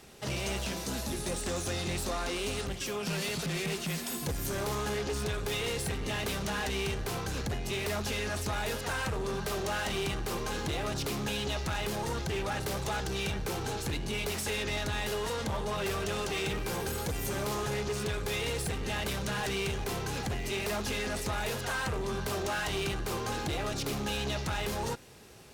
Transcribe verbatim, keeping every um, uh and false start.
Теперь слезы не свои, но чужие плечи. Поцелуй без любви сегодня не в новинку. Потерял вчера свою вторую половинку. Девочки меня поймут и возьмут в обнимку. Среди них себе найду новую любимку. Поцелуй без любви сегодня не в новинку. Потерял вчера свою вторую половинку. Девочки меня поймут.